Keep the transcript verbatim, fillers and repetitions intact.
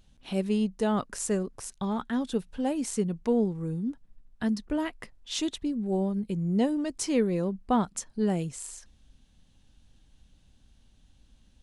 Heavy dark silks are out of place in a ballroom, and black should be worn in no material but lace.